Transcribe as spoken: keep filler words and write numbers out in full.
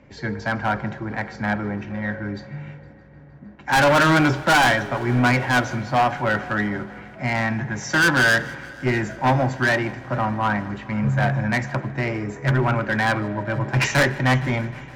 soon, because I'm talking to an ex-Nabu engineer who's, I don't want to ruin the surprise, but we might have some software for you. And the server is almost ready to put online, which means that in the next couple of days, everyone with their Nabu will be able to start connecting